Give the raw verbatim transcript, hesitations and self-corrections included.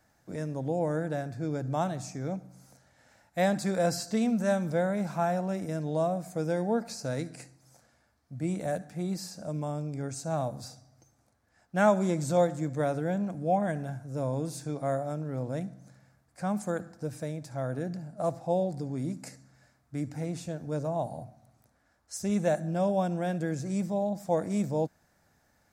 in the Lord and who admonish you, and to esteem them very highly in love for their work's sake, be at peace among yourselves. Now we exhort you, brethren, warn those who are unruly, comfort the faint-hearted, uphold the weak, be patient with all. See that no one renders evil for evil.